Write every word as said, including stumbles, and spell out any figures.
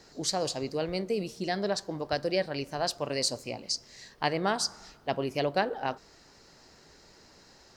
usados habitualmente y vigilando las convocatorias realizadas por redes sociales. Además, la Policía Local ha